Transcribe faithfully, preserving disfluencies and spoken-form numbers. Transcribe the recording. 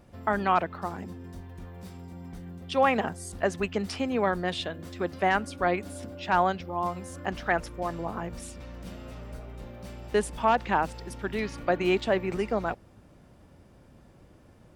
are not a crime. Join us as we continue our mission to advance rights, challenge wrongs, and transform lives. This podcast is produced by the H I V Legal Network.